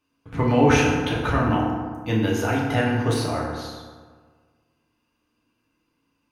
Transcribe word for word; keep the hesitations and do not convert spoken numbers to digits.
Promotion to colonel in the Zieten Hussars.